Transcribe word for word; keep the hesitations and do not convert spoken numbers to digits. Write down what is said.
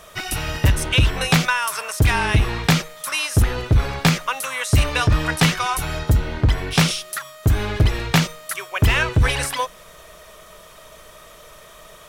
That's eight million miles in the sky. Please undo your seatbelt for takeoff. Shh. You are now free to smoke.